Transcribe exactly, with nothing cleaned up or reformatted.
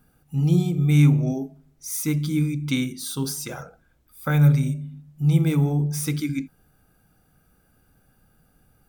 Numéro sécurité sociale. Finally, numéro sécurité